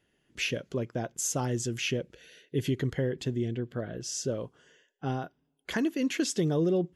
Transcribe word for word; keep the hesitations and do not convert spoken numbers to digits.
ship, like that size of ship, if you compare it to the Enterprise. So uh, kind of interesting, a little